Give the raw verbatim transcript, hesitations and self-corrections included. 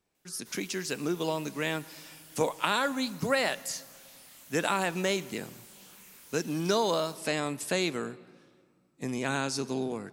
the creatures that move along the ground, for I regret that I have made them. But Noah found favor in the eyes of the Lord.